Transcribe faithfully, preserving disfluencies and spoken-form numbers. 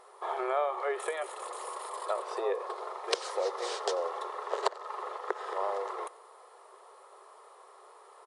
I don't know. What are you thinking? I don't see it. I think so. I think it's uh,